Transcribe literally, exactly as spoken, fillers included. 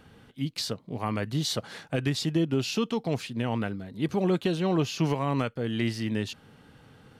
X, ou Ramadis, a décidé de s'auto-confiner en Allemagne. Et pour l'occasion, le souverain n'appelle lésiné